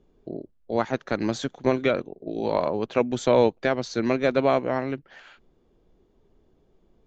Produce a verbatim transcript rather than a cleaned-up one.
وواحد كان ماسك ملجأ و- واتربوا سوا وبتاع. بس الملجأ ده بقى يا معلم